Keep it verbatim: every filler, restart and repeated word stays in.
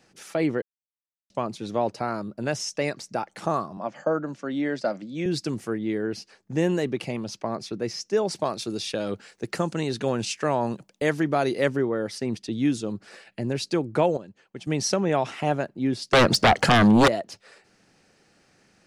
favorite sponsors of all time, and that's stamps dot com. I've heard them for years. I've used them for years. Then they became a sponsor. They still sponsor the show. The company is going strong. Everybody everywhere seems to use them, and they're still going, which means some of y'all haven't used stamps dot com yet.